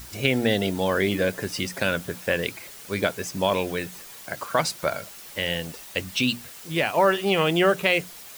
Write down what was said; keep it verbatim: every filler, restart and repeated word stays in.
him anymore either, because he's kind of pathetic. We got this model with a crossbow and a Jeep. Yeah, or, you know, in your case,